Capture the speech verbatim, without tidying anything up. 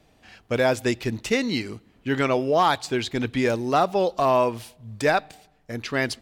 But as they continue, you're going to watch, there's going to be a level of depth and transparency